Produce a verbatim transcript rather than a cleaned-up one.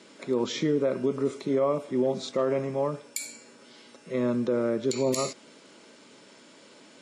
You'll shear that woodruff key off. You won't start anymore, and uh, it just will not.